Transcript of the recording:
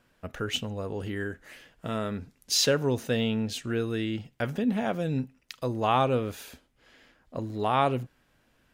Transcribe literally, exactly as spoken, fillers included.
a personal level here. Um, several things really. I've been having a lot of, a lot of